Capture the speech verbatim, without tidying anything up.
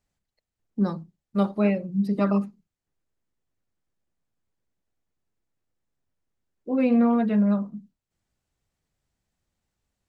No, no puedo, no se llama. Uy, no, yo no.